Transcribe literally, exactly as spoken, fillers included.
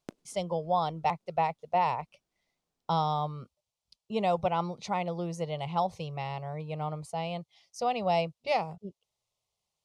single one back to back to back. Um, you know, but I'm trying to lose it in a healthy manner. You know what I'm saying? So anyway, yeah.